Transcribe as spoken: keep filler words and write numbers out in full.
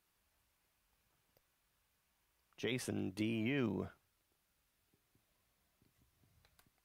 Jason D U.